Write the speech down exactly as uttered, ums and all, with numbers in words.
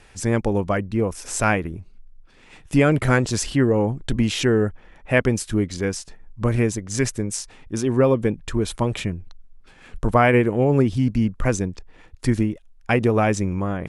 example of ideal society. The unconscious hero, to be sure, happens to exist, but his existence is irrelevant to his function, provided only he be present to the idealizing mind.